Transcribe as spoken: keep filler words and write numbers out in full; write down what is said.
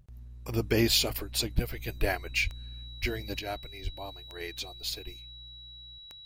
The base suffered significant damage during the Japanese bombing raids on the city.